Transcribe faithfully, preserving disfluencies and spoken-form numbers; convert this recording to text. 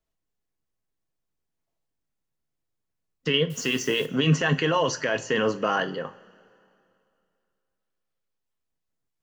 Sì, sì, sì, vinse anche l'Oscar se non sbaglio.